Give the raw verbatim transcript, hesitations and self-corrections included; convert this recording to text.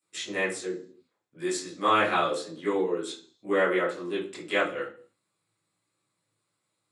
She answered, "This is my house and yours, where we are to live together."